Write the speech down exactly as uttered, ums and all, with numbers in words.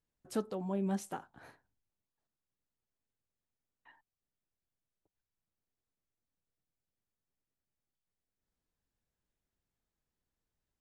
ちょっと思いました。